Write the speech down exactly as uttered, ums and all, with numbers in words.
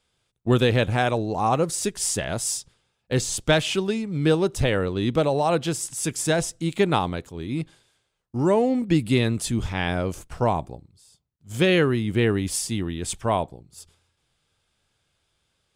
where they had had a lot of success, especially militarily, but a lot of just success economically, Rome began to have problems. Very, very serious problems.